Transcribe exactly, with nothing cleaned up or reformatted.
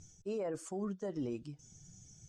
Erforderlig